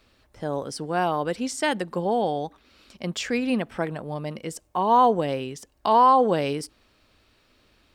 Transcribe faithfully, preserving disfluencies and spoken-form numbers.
pill as well. But he said the goal in treating a pregnant woman is always, always